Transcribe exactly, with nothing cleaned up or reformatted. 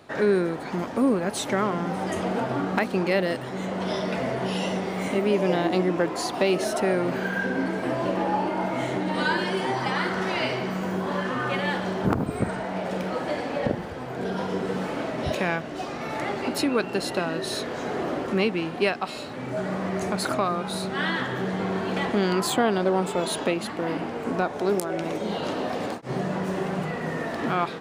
Ooh, come on. Ooh, that's strong. I can get it. Maybe even an Angry Birds Space, too. Okay. Let's see what this does. Maybe. Yeah. Oh, that's close. Hmm, let's try another one for a Space Bird. That blue one, maybe. Oh,